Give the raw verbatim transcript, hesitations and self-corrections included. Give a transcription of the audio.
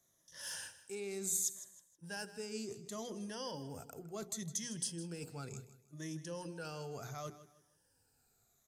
is that they don't know what to do to make money. They don't know how